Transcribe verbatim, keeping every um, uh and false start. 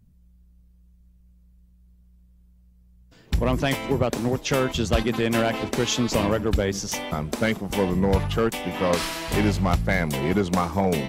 What I'm thankful for about the North Church is I get to interact with Christians on a regular basis. I'm thankful for the North Church because it is my family, it is my home.